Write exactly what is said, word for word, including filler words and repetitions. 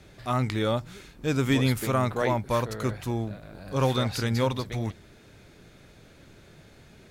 Англия е да видим Франк Лампард като роден треньор да получи